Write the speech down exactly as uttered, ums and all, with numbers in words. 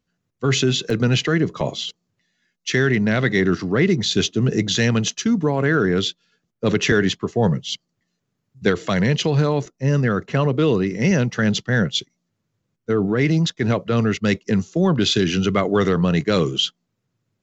versus administrative costs. Charity Navigator's rating system examines two broad areas of a charity's performance: their financial health and their accountability and transparency. Their ratings can help donors make informed decisions about where their money goes.